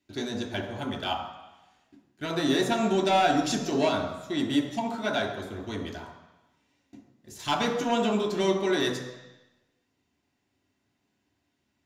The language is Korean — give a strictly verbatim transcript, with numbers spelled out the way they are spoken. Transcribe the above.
어떻게 되는지 발표합니다. 그런데 예상보다 육십조 원 수입이 펑크가 날 것으로 보입니다. 사백조 원 정도 들어올 걸로 예측